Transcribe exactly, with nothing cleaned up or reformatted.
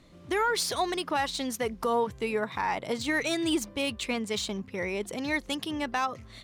There are so many questions that go through your head as you're in these big transition periods and you're thinking about